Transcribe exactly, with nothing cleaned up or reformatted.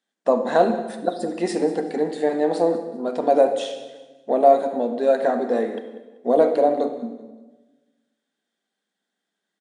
طب هل في نفس الكيس اللي انت اتكلمت فيها ان هي مثلا ما تمدتش، ولا كانت مقضية كعب داير، ولا الكلام ده كله؟